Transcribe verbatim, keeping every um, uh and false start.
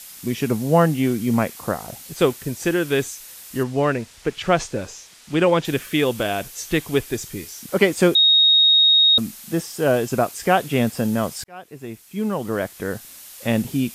We should have warned you, you might cry. So consider this your warning, but trust us. We don't want you to feel bad. Stick with this piece. Okay, so um, this uh, is about Scott Janssen. Now, Scott is a funeral director, and he